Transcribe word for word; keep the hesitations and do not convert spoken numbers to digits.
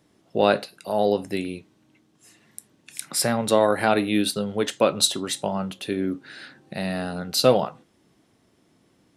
what all of the sounds are, how to use them, which buttons to respond to, and so on.